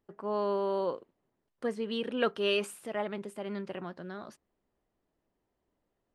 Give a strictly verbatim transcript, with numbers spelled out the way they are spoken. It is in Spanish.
tocó pues vivir lo que es realmente estar en un terremoto, ¿no?